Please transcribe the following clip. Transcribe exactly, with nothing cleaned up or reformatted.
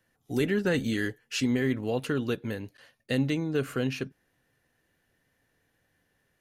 Later that year, she married Walter Lippmann, ending the friendship.